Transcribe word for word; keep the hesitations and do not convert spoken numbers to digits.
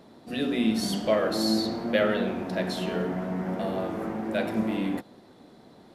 Really sparse, barren texture uh, that can be